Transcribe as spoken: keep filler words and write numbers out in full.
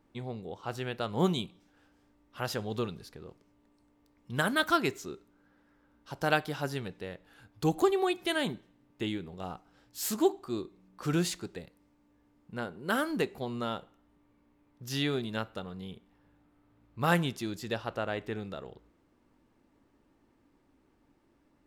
日本語を始めたのに話は戻るんですけど、ななかげつ働き始めてどこにも行ってないっていうのがすごく苦しくて、な, なんでこんな自由になったのに毎日うちで働いてるんだろう。